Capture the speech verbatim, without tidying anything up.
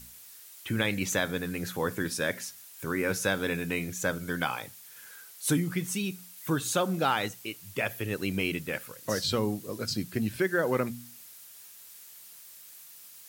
two ninety-seven in innings four through six, three oh seven in innings seven through nine. So you could see for some guys, it definitely made a difference. All right, so uh, let's see. Can you figure out what I'm